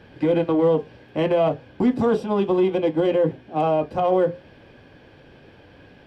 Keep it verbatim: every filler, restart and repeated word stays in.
good in the world. And uh, we personally believe in a greater uh, power